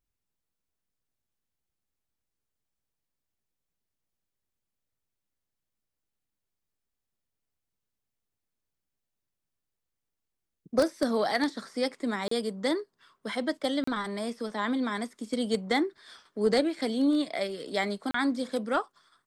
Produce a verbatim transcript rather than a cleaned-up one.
بص، هو انا شخصيه اجتماعيه جدا، واحب اتكلم مع الناس واتعامل مع ناس كتير جدا. وده بيخليني آه، يعني يكون عندي خبره